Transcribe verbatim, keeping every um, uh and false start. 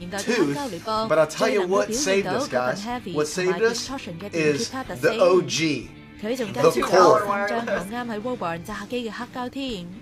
tooth, but I'll tell you what saved us, guys. What saved us is the O G, the core.